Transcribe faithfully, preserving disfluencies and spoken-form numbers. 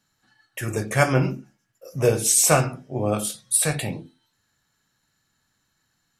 To the Kamen, the sun was setting.